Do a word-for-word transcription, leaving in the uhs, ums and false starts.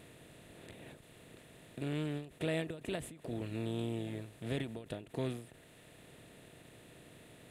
Mm, client wa kila siku ni very important cause